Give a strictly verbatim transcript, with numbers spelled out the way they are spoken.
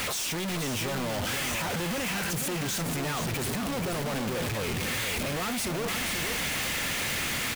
streaming in general, how, they're going to have to figure something out because people are going to want to get paid. And obviously, we're